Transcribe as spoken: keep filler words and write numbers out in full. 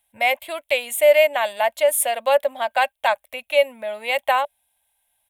Matthew Teixeira नाल्लाचें सरबत म्हाका ताकतिकेन मेळूं येता?